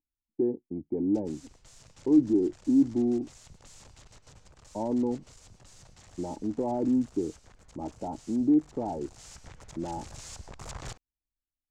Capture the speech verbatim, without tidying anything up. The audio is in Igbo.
te nke lens, oge ibu ọnụ na ntụgharị uche maka Ndị Kraịst na